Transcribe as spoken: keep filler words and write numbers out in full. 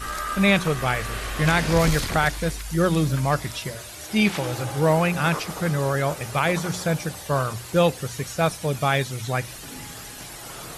Financial advisors, if you're not growing your practice, you're losing market share. Stifel is a growing, entrepreneurial, advisor-centric firm built for successful advisors like